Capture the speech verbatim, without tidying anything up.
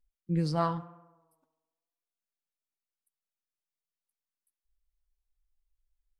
Güzel.